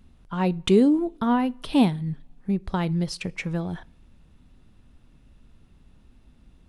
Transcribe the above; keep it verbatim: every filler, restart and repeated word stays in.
"I do, I can," replied Mister Travilla.